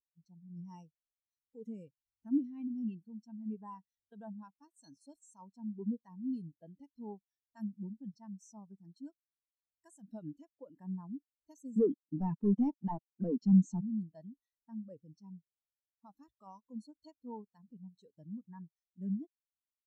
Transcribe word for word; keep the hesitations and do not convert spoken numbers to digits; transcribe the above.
không trăm hai mươi hai. Cụ thể, tháng mười hai năm hai nghìn không trăm hai mươi ba, Tập đoàn Hòa Phát sản xuất sáu trăm bốn mươi tám nghìn tấn thép thô, tăng bốn phần trăm so với tháng trước. Các sản phẩm thép cuộn cán nóng, thép xây dựng và phôi thép đạt bảy trăm sáu mươi nghìn tấn, tăng bảy phần trăm. Hòa Phát có công suất thép thô tám phẩy năm triệu tấn một năm, lớn nhất